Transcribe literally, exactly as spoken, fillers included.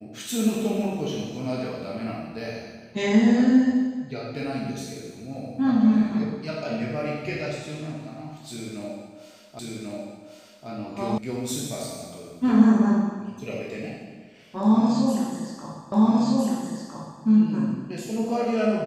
普通のトウモロコシの粉ではダメなので、へえ。やってないんですけれども、うんうんうん、やっぱり粘り気が必要なのかな、普通の普通のあの業務スーパーさんと比べてね。ああ、そうなんですか。ああ、そうなんですか。うんうん。で、その代わりあの